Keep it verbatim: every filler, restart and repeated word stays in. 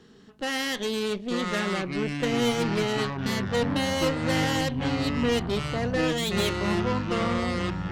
Paris vit dans la bouteille, un de mes amis me dit à l'oreiller bon bon bon.